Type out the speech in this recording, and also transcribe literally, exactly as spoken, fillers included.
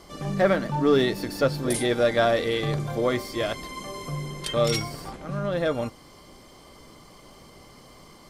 Haven't really successfully gave that guy a voice yet, because I don't really have one.